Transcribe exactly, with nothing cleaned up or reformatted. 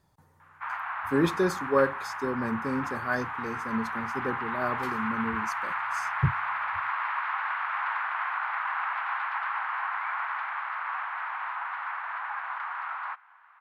Frijta's work still maintains a high place and is considered reliable in many respects.